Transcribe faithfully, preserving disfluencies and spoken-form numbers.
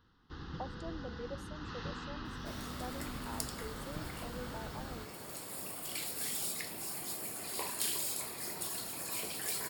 Often the medicine traditions that study are preserved only by eye.